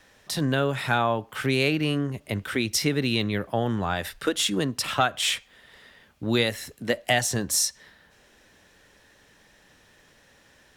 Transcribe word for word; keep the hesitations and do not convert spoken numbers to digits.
to know how creating and creativity in your own life puts you in touch with the essence